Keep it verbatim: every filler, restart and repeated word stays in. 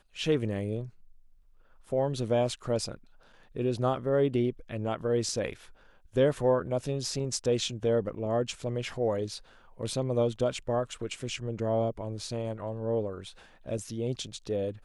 Scheveningen forms a vast crescent. It is not very deep and not very safe. Therefore, nothing is seen stationed there but large Flemish hoys, or some of those Dutch barks which fishermen draw up on the sand on rollers, as the ancients did,